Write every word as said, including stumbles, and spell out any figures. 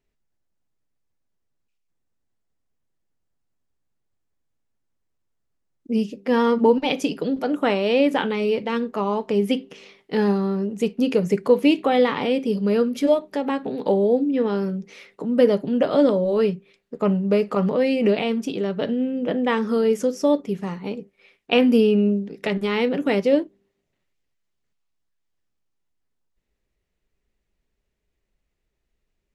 Thì ờ, bố mẹ chị cũng vẫn khỏe, dạo này đang có cái dịch ờ, dịch như kiểu dịch Covid quay lại ấy, thì mấy hôm trước các bác cũng ốm nhưng mà cũng bây giờ cũng đỡ rồi. Còn bây còn mỗi đứa em chị là vẫn vẫn đang hơi sốt sốt thì phải. Em thì cả nhà em vẫn khỏe chứ?